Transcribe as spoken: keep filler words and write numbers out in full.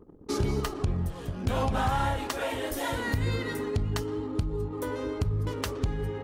Nobody greater than you.